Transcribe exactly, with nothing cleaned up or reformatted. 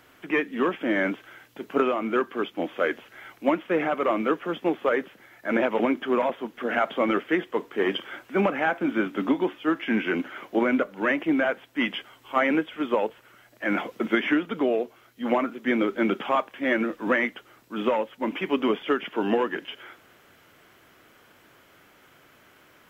to get your fans to put it on their personal sites. Once they have it on their personal sites, and they have a link to it also perhaps on their Facebook page, then what happens is the Google search engine will end up ranking that speech high in its results, and here's the goal. You want it to be in the in the top ten ranked results when people do a search for mortgage.